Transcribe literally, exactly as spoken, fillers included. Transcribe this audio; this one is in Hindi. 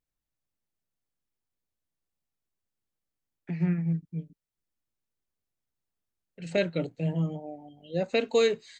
हम्म हम्म हम्म। प्रेफर करते हैं, हाँ हाँ, हाँ। या फिर कोई